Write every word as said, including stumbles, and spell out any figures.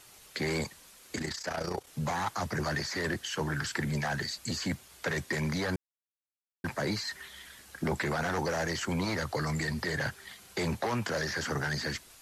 que el Estado va a prevalecer sobre los criminales. Y si pretendían el país, lo que van a lograr es unir a Colombia entera en contra de esas organizaciones